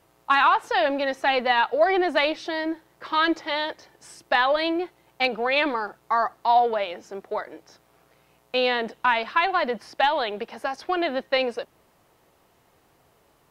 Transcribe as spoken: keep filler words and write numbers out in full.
I also am going to say that organization, content, spelling, and grammar are always important. And I highlighted spelling because that's one of the things that